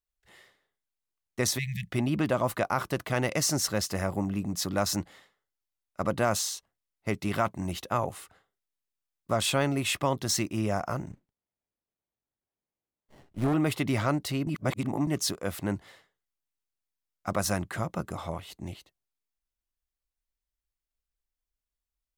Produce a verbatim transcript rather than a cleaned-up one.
Deswegen wird penibel darauf geachtet, keine Essensreste herumliegen zu lassen. Aber das hält die Ratten nicht auf. Wahrscheinlich spornt es sie eher an. Joel möchte die Hand heben, um ihn zu öffnen, aber sein Körper gehorcht nicht.